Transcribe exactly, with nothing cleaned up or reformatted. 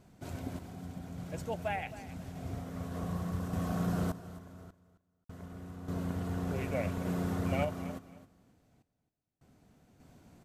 Let's go fast. What are you doing? No?